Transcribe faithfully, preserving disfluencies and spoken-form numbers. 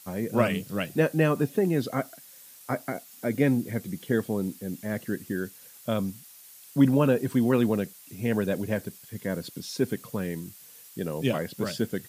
Right, right, um, right. Now, now the thing is, I, I, I again have to be careful and, and accurate here. Um, we'd want to, if we really want to hammer that, we'd have to pick out a specific claim, you know, yeah, by a specific. Right.